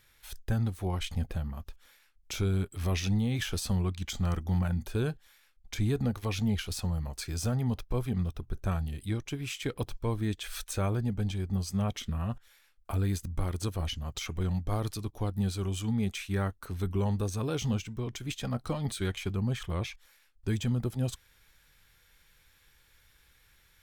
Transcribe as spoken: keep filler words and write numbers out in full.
w ten właśnie temat. Czy ważniejsze są logiczne argumenty, czy jednak ważniejsze są emocje? Zanim odpowiem na to pytanie, i oczywiście odpowiedź wcale nie będzie jednoznaczna, ale jest bardzo ważna. Trzeba ją bardzo dokładnie zrozumieć, jak wygląda zależność, bo oczywiście na końcu, jak się domyślasz, dojdziemy do wniosku,